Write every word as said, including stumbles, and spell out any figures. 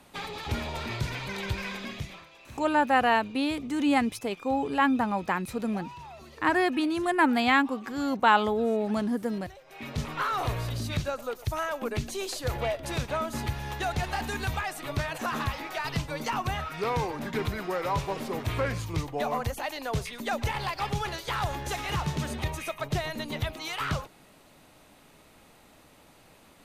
गलादारआ बे durian फिथाइखौ लांदांआव दानस'दोंमोन आरो बेनि मोनामनाया आंखौ गोबाल' मोनहोदोंमोन।